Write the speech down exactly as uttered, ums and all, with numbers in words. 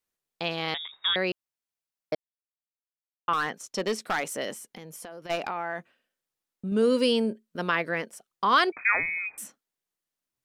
and very response to this crisis. And so they are moving the migrants on